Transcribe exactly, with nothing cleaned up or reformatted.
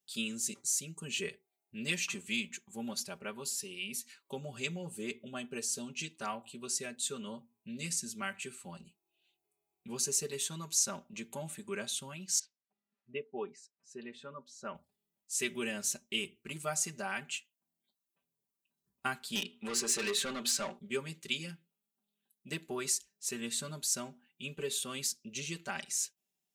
quinze cinco G. Neste vídeo, vou mostrar para vocês como remover uma impressão digital que você adicionou nesse smartphone. Você seleciona a opção de configurações, depois seleciona a opção segurança e privacidade. Aqui você seleciona a opção biometria, depois seleciona a opção impressões digitais.